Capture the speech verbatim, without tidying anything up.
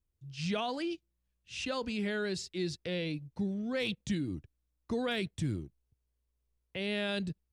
jolly. Shelby Harris is a great dude. Great dude. And